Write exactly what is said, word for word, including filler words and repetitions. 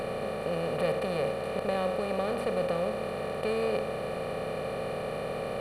रहती है। मैं आपको ईमान से बताऊं कि